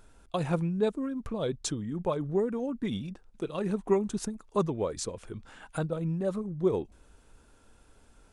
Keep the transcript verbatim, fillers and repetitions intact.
I have never implied to you by word or deed that I have grown to think otherwise of him, and I never will.